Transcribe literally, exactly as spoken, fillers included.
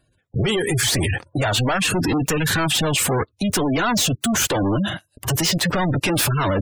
Meer investeren. Ja, ze waarschuwt in de Telegraaf zelfs voor Italiaanse toestanden. Dat is natuurlijk wel een bekend verhaal.